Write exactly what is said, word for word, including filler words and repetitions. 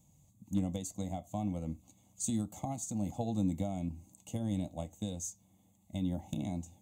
you know, basically have fun with them. So you're constantly holding the gun, carrying it like this, and your hand